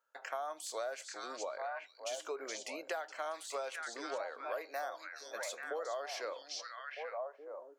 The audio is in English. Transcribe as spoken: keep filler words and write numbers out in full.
com slash Blue Wire. Just go to Indeed dot com slash Blue Wire right now and support our show.